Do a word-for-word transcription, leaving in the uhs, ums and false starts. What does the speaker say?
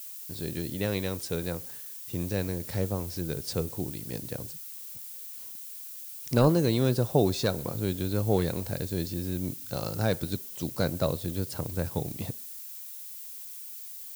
所以就一辆一辆车这样停在那个开放式的车库里面这样子。然后那个因为是后巷嘛，所以就是后阳台，所以其实呃它也不是主干道，所以就藏在后面。